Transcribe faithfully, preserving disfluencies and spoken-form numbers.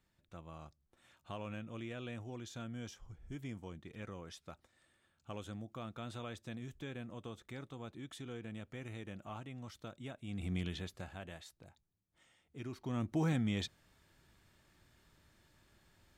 tavaa. Halonen oli jälleen huolissaan myös hyvinvointieroista. Halosen mukaan kansalaisten yhteydenotot kertovat yksilöiden ja perheiden ahdingosta ja inhimillisestä hädästä. Eduskunnan puhemies